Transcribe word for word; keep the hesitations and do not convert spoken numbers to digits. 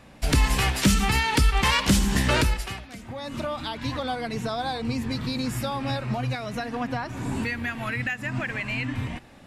Aquí con la organizadora del Miss Bikini Summer, Mónica González, ¿cómo estás? Bien, mi amor, y gracias por venir.